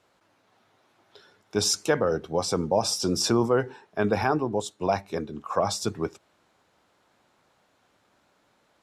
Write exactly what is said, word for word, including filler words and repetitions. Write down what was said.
The scabbard was embossed in silver and the handle was black and encrusted with